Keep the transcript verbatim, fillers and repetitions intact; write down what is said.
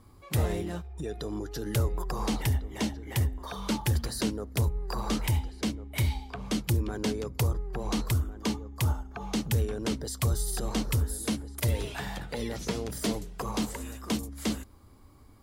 Baila, yo estoy mucho loco. Esto es uno poco. Mi mano y el cuerpo, bello en el pescozo. Ey, él hace un foco.